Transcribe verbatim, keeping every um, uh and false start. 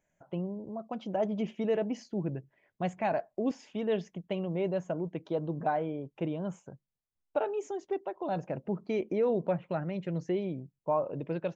tem uma quantidade de filler absurda. Mas, cara, os fillers que tem no meio dessa luta, que é do Guy criança, pra mim são espetaculares, cara. Porque eu, particularmente, eu não sei qual. Depois eu quero